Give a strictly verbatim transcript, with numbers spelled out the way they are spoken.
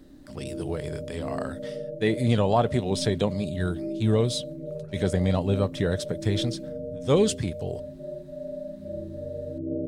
the way that they are. They, you know, a lot of people will say don't meet your heroes because they may not live up to your expectations. Those people